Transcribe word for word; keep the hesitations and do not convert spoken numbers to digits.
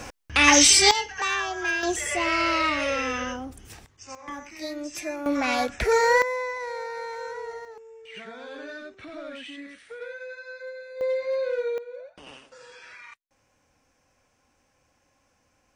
I sit by myself, talking to my poo. Try to push it through.